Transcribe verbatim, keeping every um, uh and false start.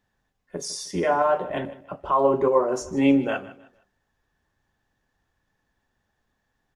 Hesiod and Apollodorus named them.